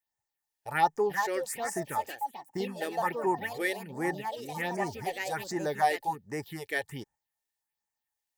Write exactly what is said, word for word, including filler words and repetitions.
रातो सर्टसित तीन नम्बरको Dwyane Wade Miami Heat jersey लगाएको देखिएका थिए।